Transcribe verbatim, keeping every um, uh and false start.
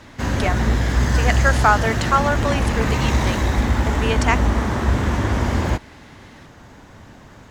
Gammon to get her father tolerably through the evening and be attacked